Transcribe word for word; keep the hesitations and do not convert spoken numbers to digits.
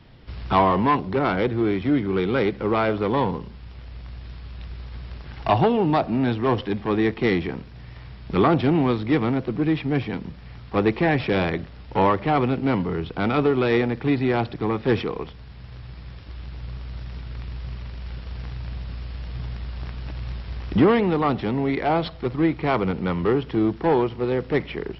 Our monk guide, who is usually late, arrives alone. A whole mutton is roasted for the occasion. The luncheon was given at the British Mission for the Kashag, or cabinet members, and other lay and ecclesiastical officials. During the luncheon, we asked the three cabinet members to pose for their pictures.